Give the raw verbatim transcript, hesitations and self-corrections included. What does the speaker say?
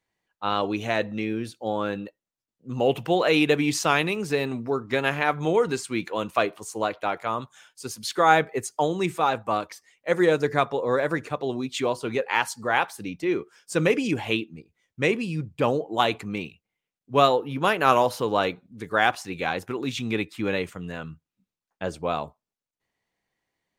Uh, we had news on multiple A E W signings, and we're going to have more this week on Fightful Select dot com. So subscribe. It's only five bucks. Every other couple or every couple of weeks, you also get Ask Grapsody too. So maybe you hate me. Maybe you don't like me. Well, you might not also like the Grapsody guys, but at least you can get a Q and A from them as well.